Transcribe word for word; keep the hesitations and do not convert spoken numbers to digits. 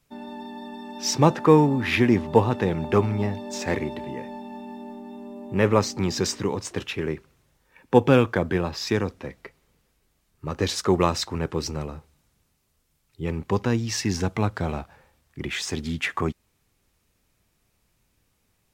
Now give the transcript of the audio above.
S matkou žili v bohatém domě dcery dvě. Nevlastní sestru odstrčili. Popelka byla sirotek. Mateřskou lásku nepoznala. Jen potají si zaplakala, když srdíčko